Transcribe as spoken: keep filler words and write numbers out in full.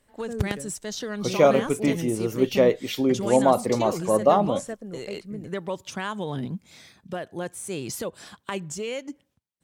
Хоча репетиції зазвичай ішли двома-трьома складами. They're both traveling, but let's see. So I did